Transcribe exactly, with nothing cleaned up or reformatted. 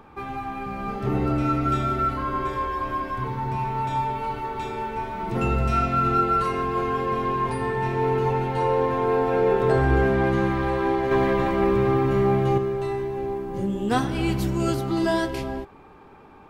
The night was black